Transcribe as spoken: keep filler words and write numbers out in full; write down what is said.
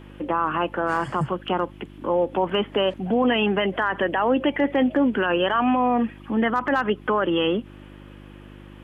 Da, hai că asta a fost chiar o, o poveste bună inventată, dar uite că se întâmplă. Eram undeva pe la Victoriei